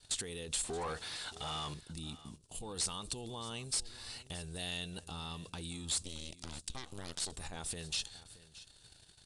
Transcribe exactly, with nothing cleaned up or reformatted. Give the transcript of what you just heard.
straight edge for um, the horizontal lines, and then um, I use the uh, top marks at the half inch